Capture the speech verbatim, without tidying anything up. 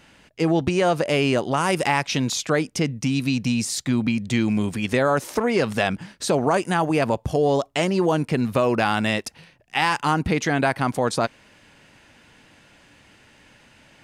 It will be of a live-action, straight-to-D V D Scooby-Doo movie. There are three of them. So right now we have a poll. Anyone can vote on it at, on patreon.com forward slash